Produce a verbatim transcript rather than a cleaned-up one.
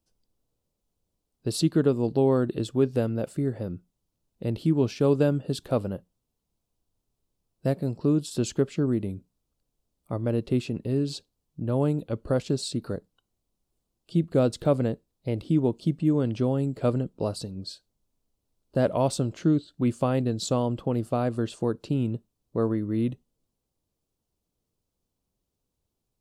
The secret of the Lord is with them that fear him, and he will show them his covenant. That concludes the scripture reading. Our meditation is knowing a precious secret. Keep God's covenant, and he will keep you enjoying covenant blessings. That awesome truth we find in Psalm twenty-five, verse fourteen, where we read,